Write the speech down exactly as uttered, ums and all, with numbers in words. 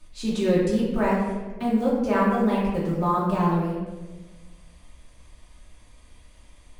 She drew a deep breath and looked down the length of the long gallery.